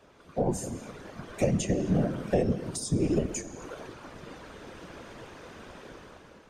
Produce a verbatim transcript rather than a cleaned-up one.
of Kanchanjunga and Sri Lanka.